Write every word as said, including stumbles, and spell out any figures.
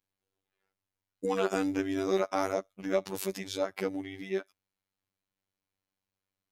Una endevinadora àrab li va profetitzar que moriria.